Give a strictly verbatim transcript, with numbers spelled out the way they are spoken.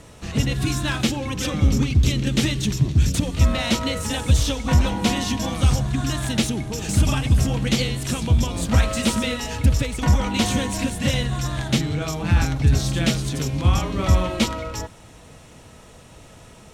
And if he's not for it, you're a weak individual. Talking madness, never showing no visuals. I hope you listen to somebody before it ends. Come amongst righteous men to face the worldly trends, cause then you don't have to stress tomorrow.